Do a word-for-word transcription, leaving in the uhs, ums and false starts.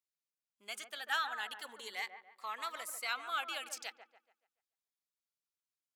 நிஜத்துலதான் அவனை அடிக்க முடியல, கனவுல செம்ம அடி அடிச்சிட்டேன்.